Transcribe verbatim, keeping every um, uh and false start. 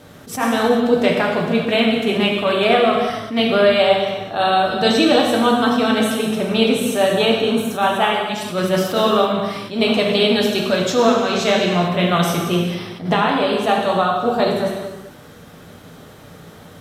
same upute kako pripremiti neko jelo, nego je, uh, doživjela sam odmah i one slike, miris djetinjstva, zajedništvo za stolom i neke vrijednosti koje čuvamo i želimo prenositi dalje i zato ova kuharica